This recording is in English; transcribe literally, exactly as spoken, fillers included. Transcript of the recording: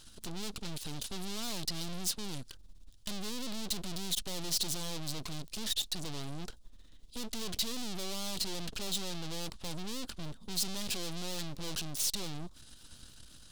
The workman felt variety in his work, and though the beauty produced by this desire was a great gift to the world, yet the obtaining variety and pleasure in the work by the workman was a matter of more importance still.